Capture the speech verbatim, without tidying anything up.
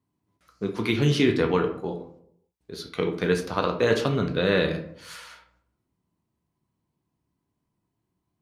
그게 현실이 돼 버렸고 그래서 결국 데레스테 하다가 때려쳤는데